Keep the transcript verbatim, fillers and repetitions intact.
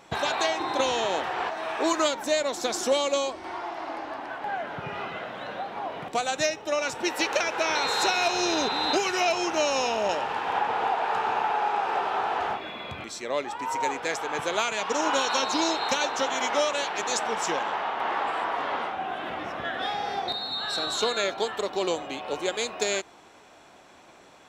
Va dentro! uno a zero Sassuolo. Palla dentro, la spizzicata, Sau, uno a uno. Siroli spizzica di testa in mezzo all'area, Bruno va giù, calcio di rigore ed espulsione. Sansone contro Colombi, ovviamente